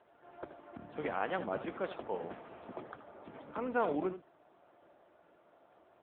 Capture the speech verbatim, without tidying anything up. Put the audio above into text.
저게 안약 맞을까 싶어. 항상 오른